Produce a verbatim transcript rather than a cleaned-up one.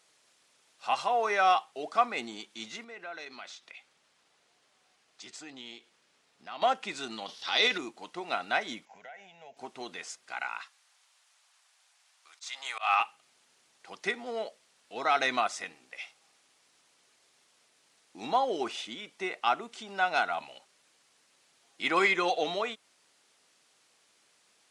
母親おかめにいじめられまして、実に生傷の絶えることがないくらいのことですから、うちにはとてもおられませんで、馬を引いて歩きながらもいろいろ思い